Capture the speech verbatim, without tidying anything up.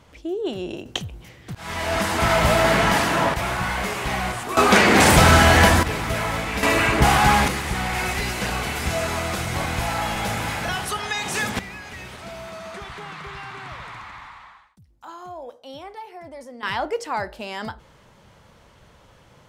Peek. Oh, and I heard there's a Nile guitar cam.